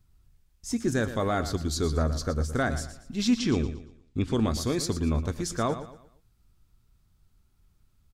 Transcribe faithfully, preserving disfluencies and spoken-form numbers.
Se quiser falar sobre os seus dados cadastrais, digite um. Informações sobre nota fiscal.